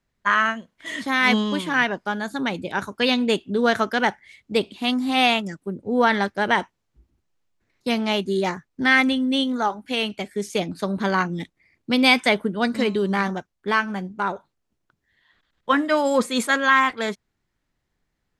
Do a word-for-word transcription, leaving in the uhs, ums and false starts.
ตั้งใช่อืมผู้ชายแบบตอนนั้นสมัยเด็กอะเขาก็ยังเด็กด้วยเขาก็แบบเด็กแห้งๆอ่ะคุณอ้วนแล้วก็แบบยังไงดีอะหน้านิ่งๆร้องเพลงแต่คือเสียงทรงพลังอะไม่แน่ใจคุณอ้วนอืเคยดูนางแบบมร่างนั้นเปล่าอ้วนดูซีซั่นแรกเลย